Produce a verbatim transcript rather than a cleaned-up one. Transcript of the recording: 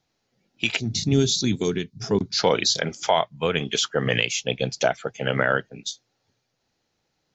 He continuously voted pro-choice and fought voting discrimination against African Americans.